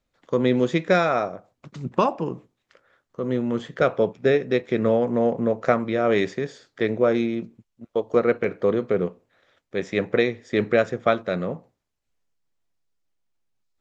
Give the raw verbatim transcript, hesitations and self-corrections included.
Con mi música pop, con mi música pop de, de que no, no, no cambia a veces. Tengo ahí un poco de repertorio, pero pues siempre, siempre hace falta, ¿no?